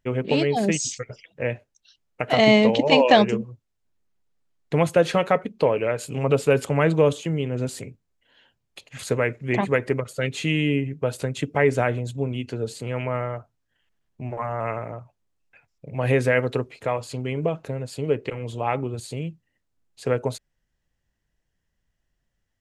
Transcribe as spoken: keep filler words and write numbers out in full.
Eu recomendo você ir Minas? pra, é, pra É, o que tem tanto? Capitólio. Tem uma cidade que chama Capitólio, é uma das cidades que eu mais gosto de Minas, assim. Que Você vai ver que Cap- vai ter bastante, bastante paisagens bonitas, assim. É uma, uma, uma reserva tropical, assim, bem bacana, assim. Vai ter uns lagos, assim. Você vai conseguir